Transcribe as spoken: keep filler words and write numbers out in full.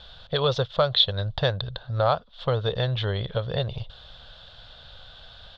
It was a function intended not for the injury of any.